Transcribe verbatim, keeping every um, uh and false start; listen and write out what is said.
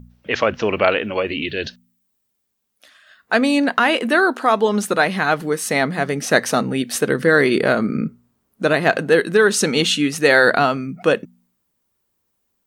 if I'd thought about it in the way that you did. I mean, I there are problems that I have with Sam having sex on leaps that are very um that I have there there are some issues there um but